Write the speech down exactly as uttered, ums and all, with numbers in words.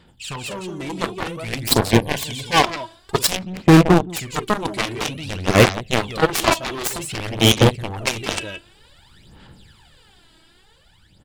首相没有安排九月二十一号，普京宣布直到动员日历以来，有多少俄罗斯人离开国内的。